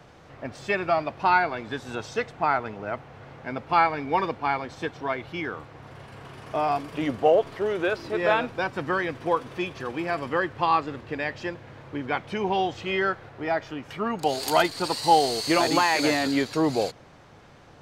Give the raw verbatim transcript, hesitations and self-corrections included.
and sit it on the pilings. This is a six piling lift, and the piling, one of the pilings sits right here. Um, Do you bolt through this hip yeah, bend? That's a very important feature. We have a very positive connection. We've got two holes here. We actually through bolt right to the pole. You don't lag in, you through bolt.